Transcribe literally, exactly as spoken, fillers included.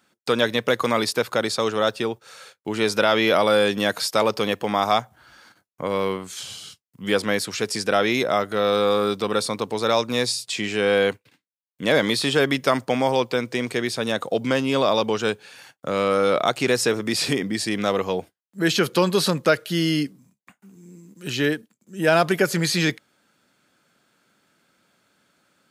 to nejak neprekonali. Steph Curry sa už vrátil, už je zdravý, ale nejak stále to nepomáha. Uh, viac menej sú všetci zdraví, ak uh, dobre som to pozeral dnes, čiže neviem, myslíš, že by tam pomohol ten tým, keby sa nejak obmenil, alebo že uh, aký recept by si, by si im navrhol? Vieš čo, v tomto som taký, že ja napríklad si myslím, že